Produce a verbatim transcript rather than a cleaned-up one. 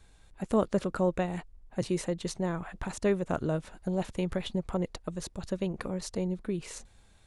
I thought little Colbert, as you said just now, had passed over that love and left the impression upon it of a spot of ink or a stain of grease.